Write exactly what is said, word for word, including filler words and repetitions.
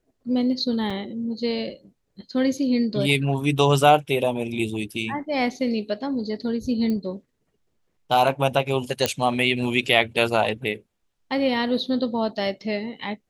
मैंने सुना है, मुझे थोड़ी सी हिंट दो। ये मूवी दो हज़ार तेरह में रिलीज हुई थी। अरे ऐसे नहीं पता, मुझे थोड़ी सी हिंट दो। तारक मेहता के उल्टे चश्मा में ये मूवी के एक्टर्स आए थे। अरे यार, उसमें तो बहुत आए थे।